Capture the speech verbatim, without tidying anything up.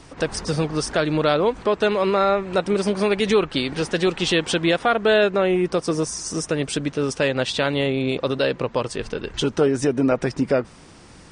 tak w stosunku do skali muralu. Potem on ma, na tym rysunku są takie dziurki. Przez te dziurki się przebija farbę, no i to, co zostanie przebite, zostaje na ścianie i oddaje proporcje wtedy. Czy to jest jedyna technika?